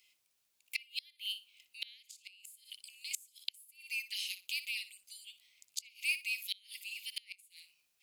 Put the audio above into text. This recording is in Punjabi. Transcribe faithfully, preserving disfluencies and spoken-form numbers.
ਕਈਆਂ ਨੇ ਮੈਚ ਲਈ ਸੰਨ ਉੱਨੀ ਸੌ ਅੱਸੀ ਦੇ ਦਹਾਕੇ ਦੇ ਅਨੁਕੂਲ ਚਿਹਰੇ ਦੇ ਵਾਲ ਵੀ ਵਧਾਏ ਸਨ।